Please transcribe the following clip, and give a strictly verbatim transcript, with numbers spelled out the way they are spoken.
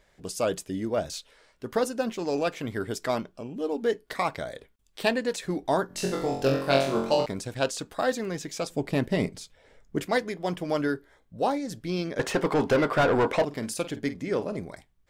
Besides the U S, the presidential election here has gone a little bit cockeyed. Candidates who aren't typical Democrats or Republicans have had surprisingly successful campaigns, which might lead one to wonder, why is being a typical Democrat or Republican such a big deal anyway?